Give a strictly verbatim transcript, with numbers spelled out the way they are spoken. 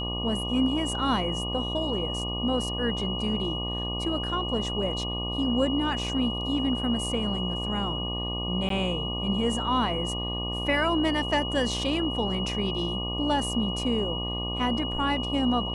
was in his eyes the holiest, most urgent duty, to accomplish which he would not shrink even from assailing the throne. Nay, in his eyes, Pharaoh Menephtah's shameful entreaty, "Bless me too," had deprived him of